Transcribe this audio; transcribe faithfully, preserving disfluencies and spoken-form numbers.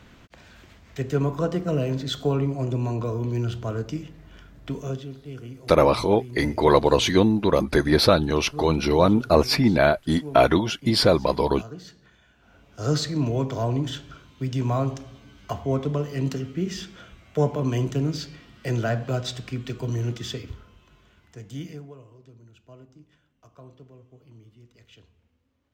Trabajó en colaboración durante diez años con Joan Alsina y Arús y Salvador. We demand affordable entry fees, proper maintenance, and lifeguards to keep the community safe. The D A will hold the municipality accountable for immediate action.